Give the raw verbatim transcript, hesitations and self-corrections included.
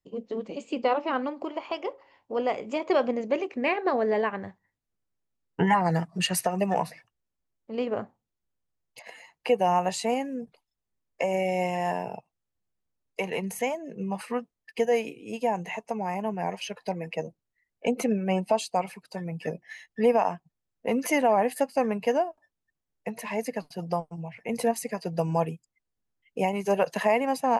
وت- وتحسي تعرفي عنهم كل حاجة، ولا دي هتبقى بالنسبة لك نعمة ولا لعنة؟ لا لا، مش هستخدمه اصلا. ليه بقى؟ كده علشان آه الانسان المفروض كده ي- يجي عند حتة معينة وما يعرفش اكتر من كده. انت ما ينفعش تعرفي اكتر من كده. ليه بقى؟ انت لو عرفتي اكتر من كده، انت حياتك هتتدمر، انت نفسك هتتدمري. يعني دل- تخيلي مثلا